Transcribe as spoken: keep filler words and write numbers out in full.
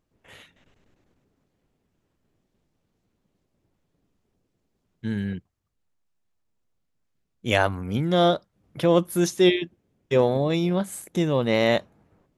うん。いや、もうみんな共通してるって思いますけどね。